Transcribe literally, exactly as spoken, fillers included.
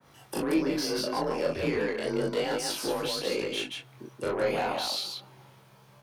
Remixes only appear in the dance floor stage, the Ray House.